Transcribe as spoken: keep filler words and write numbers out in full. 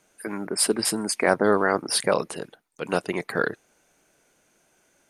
and the citizens gather around the skeleton, but nothing occurs.